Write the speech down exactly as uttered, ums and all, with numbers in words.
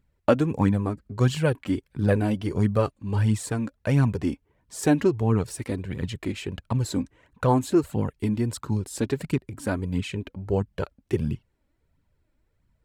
ꯑꯗꯨꯝ ꯑꯣꯏꯅꯃꯛ ꯒꯨꯖꯔꯥꯠꯀꯤ ꯂꯅꯥꯏꯒꯤ ꯑꯣꯏꯕ ꯃꯍꯩꯁꯪ ꯑꯌꯥꯝꯕꯗꯤ central board of secondary education ꯑꯃꯁꯨꯡ council four Indian school certificate examination ꯕꯣꯔꯗꯇ ꯇꯤꯜꯂꯤ꯫